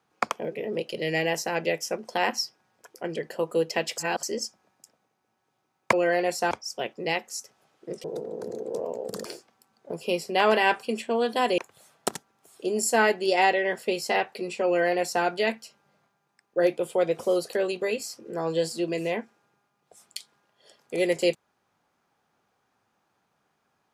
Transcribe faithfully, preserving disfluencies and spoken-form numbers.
Now we're going to make it an N S object subclass under Cocoa Touch classes. Color N S object, select next. Okay, so now in app controller.h, inside the add interface app controller N S object, right before the close curly brace, and I'll just zoom in there. You're going to type